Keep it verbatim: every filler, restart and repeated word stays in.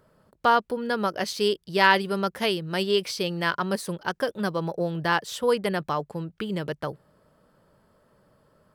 ꯄ ꯄꯨꯝꯅꯃꯛ ꯑꯁꯤ ꯌꯥꯔꯤꯕꯃꯈꯩ ꯃꯌꯦꯛ ꯁꯦꯡꯅ ꯑꯃꯁꯨꯡ ꯑꯀꯛꯅꯕ ꯃꯑꯣꯡꯗ ꯁꯣꯏꯗꯅ ꯄꯥꯎꯈꯨꯝ ꯄꯤꯅꯕ ꯇꯧ ꯫